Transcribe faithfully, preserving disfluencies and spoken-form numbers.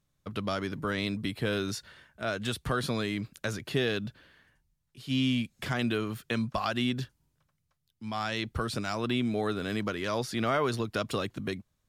up to Bobby the Brain because uh, just personally as a kid, he kind of embodied my personality more than anybody else. You know, I always looked up to like the big